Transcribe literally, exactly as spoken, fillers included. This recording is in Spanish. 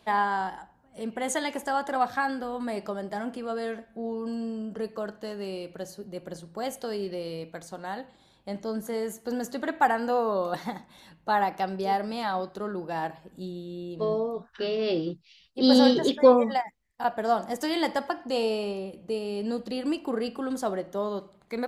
La empresa en la que estaba trabajando me comentaron que iba a haber un recorte de, presu de presupuesto y de personal. Entonces, pues me estoy preparando para cambiarme a otro lugar. Y, Ok. y pues ahorita Y, y estoy en con, la... Ah, perdón, estoy en la etapa de, de nutrir mi currículum sobre todo. ¿Qué me